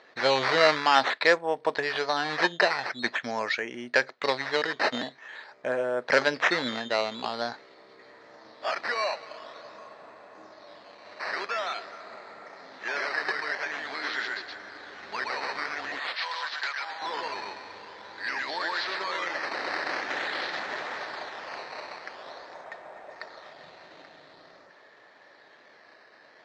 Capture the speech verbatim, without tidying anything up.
Założyłem maskę, bo podejrzewałem, że gaz być może i tak prowizorycznie, e, prewencyjnie dałem, ale... Артём! Сюда! Если мы хотим выжить, мы должны уничтожить эту угрозу. Любой ценой.